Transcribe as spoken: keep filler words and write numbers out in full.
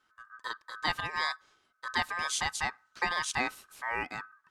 Definitely, definitely sets up pretty stiff for